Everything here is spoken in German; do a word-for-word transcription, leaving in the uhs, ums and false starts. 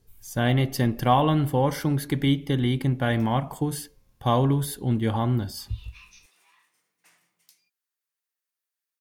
Seine zentralen Forschungsgebiete liegen bei Markus, Paulus und Johannes.